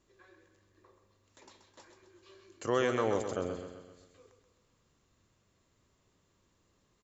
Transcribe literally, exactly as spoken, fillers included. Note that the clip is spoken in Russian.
трое на острове